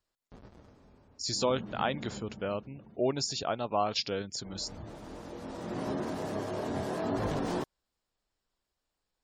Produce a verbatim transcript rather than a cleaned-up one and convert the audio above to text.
Sie sollten eingeführt werden, ohne sich einer Wahl stellen zu müssen.